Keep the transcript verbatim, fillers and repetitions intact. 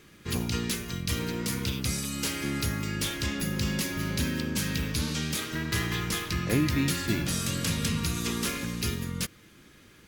A B C